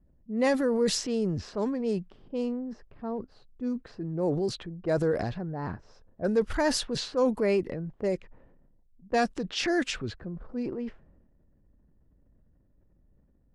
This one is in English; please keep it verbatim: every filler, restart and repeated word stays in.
Never were seen so many kings, counts, dukes, and nobles together at a mass, and the press was so great and thick that the church was completely